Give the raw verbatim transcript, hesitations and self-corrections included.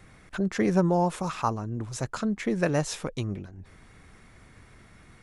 Country the more for Holland was a country the less for England.